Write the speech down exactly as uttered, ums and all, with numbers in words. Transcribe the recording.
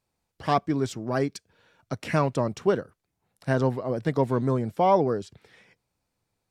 populist right account on Twitter. Has over, I think, over a million followers.